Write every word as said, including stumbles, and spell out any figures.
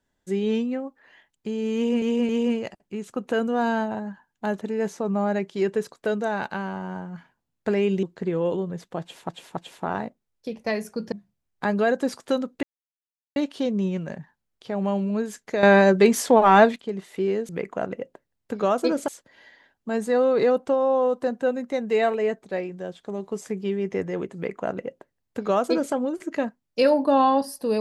Zinho e, e escutando a, a trilha sonora aqui. Eu tô escutando a, a playlist do Criolo no Spotify. Spotify. que que tá escutando? Agora eu tô escutando Pe- Pequenina, que é uma música bem suave que ele fez, bem com a letra. Tu gosta Que- dessa? Mas eu, eu tô tentando entender a letra ainda. Acho que eu não consegui me entender muito bem com a letra. Tu gosta que- dessa música? Eu gosto,